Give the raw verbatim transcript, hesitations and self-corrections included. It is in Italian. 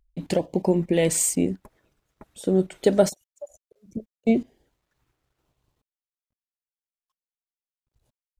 troppo complessi. Sono tutti abbastanza semplici.